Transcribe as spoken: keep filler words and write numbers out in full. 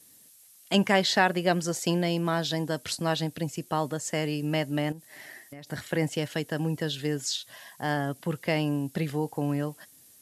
encaixar, digamos assim, na imagem da personagem principal da série Mad Men. Esta referência é feita muitas vezes uh, por quem privou com ele.